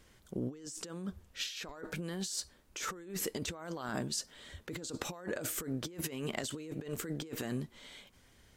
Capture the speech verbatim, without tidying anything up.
wisdom, sharpness, truth into our lives, because a part of forgiving as we have been forgiven